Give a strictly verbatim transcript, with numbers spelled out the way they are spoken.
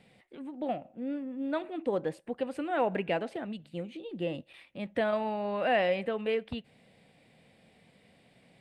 Bom, n- não com todas, porque você não é obrigado a ser amiguinho de ninguém. Então, é, então meio que